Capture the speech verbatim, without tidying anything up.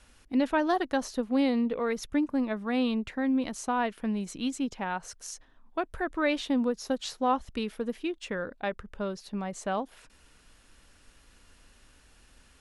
And if I let a gust of wind or a sprinkling of rain turn me aside from these easy tasks, what preparation would such sloth be for the future? I proposed to myself.